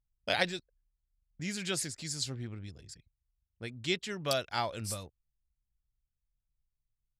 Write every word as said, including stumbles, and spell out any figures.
Like, I just, these are just excuses for people to be lazy. Like, get your butt out and vote.